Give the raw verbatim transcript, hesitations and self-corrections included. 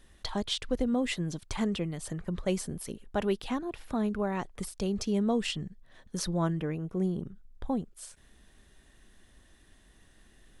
touched with emotions of tenderness and complacency, but we cannot find whereat this dainty emotion, this wandering gleam, points.